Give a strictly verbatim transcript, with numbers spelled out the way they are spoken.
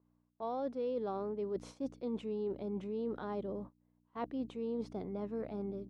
All day long they would sit and dream and dream idle, happy dreams that never ended.